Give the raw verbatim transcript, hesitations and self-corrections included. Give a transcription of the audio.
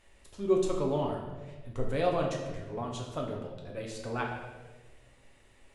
Pluto took alarm and prevailed on Jupiter to launch a thunderbolt at Ace Galactica.